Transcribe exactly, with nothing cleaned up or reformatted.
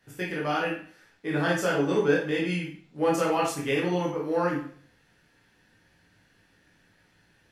Thinking about it in hindsight a little bit, maybe once I watched the game a little bit more,